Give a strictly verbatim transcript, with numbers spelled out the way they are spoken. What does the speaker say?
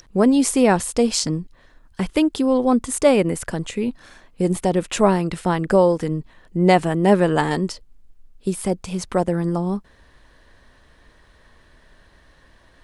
When you see our station, I think you will want to stay in this country instead of trying to find gold in Never Never Land," he said to his brother-in-law.